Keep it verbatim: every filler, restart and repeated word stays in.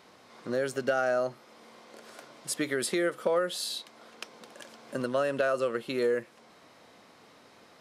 And there's the dial. The speaker is here, of course, and the volume dial's over here.